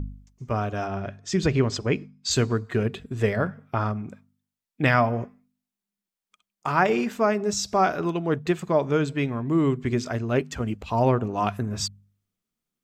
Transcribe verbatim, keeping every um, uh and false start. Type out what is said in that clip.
but uh, it seems like he wants to wait, so we're good there. Um, now, I find this spot a little more difficult, those being removed, because I like Tony Pollard a lot in this